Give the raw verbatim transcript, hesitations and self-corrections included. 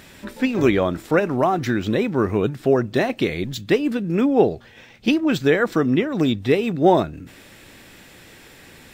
Feely on Fred Rogers' neighborhood for decades, David Newell. He was there from nearly day one.